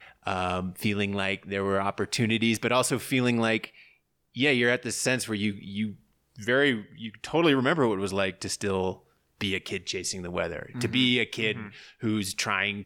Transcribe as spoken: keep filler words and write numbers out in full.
um, feeling like there were opportunities, but also feeling like, yeah, you're at this sense where you, you very, you totally remember what it was like to still be a kid chasing the weather, mm-hmm. to be a kid mm-hmm. who's trying